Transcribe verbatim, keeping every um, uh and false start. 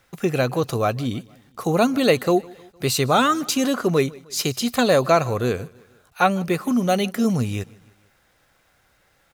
होफैग्रा गथ'आ दि खौरां बिलाइखौ बेसेबां थि रोखोमै सेथि थालायाव गारहरो, आं बेखौ नुनानै गोमोयो।